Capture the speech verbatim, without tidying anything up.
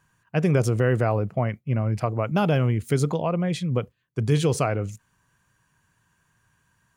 I think that's a very valid point. You know, when you talk about not only physical automation, but the digital side of